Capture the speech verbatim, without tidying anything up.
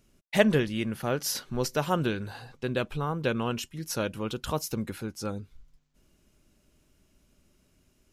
Händel jedenfalls musste handeln, denn der Plan der neuen Spielzeit wollte trotzdem gefüllt sein.